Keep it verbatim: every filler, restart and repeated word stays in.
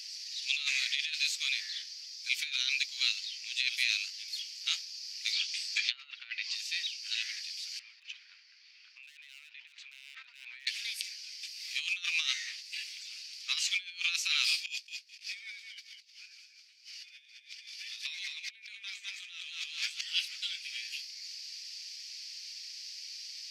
ముందుగా డీటెయిల్ తీసుకొని వెల్ఫేర్ రామ్ దిక్కు కాదు నువ్వు చేపియాలి. ఆధార్ కార్డు ఇచ్చేసి అలా పెట్టి చెప్తాను. ముందే నీ ఆధార్ డీటెయిల్స్ ఉన్నాయా? ఎవరున్నారమ్మా రాసుకునేది? ఎవరు రాస్తున్నారు?